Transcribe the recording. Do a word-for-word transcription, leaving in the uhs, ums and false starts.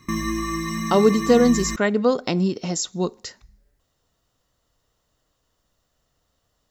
Our deterrence is credible and it has worked.